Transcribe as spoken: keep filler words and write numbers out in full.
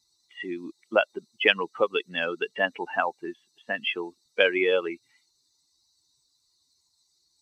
to let the general public know that dental health is essential very early.